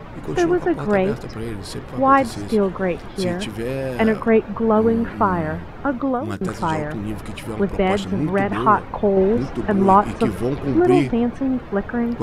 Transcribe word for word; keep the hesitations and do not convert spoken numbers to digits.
There was a great, wide steel grate here, and a great glowing fire, a glowing fire, with beds of red-hot coals and lots of little dancing, flickering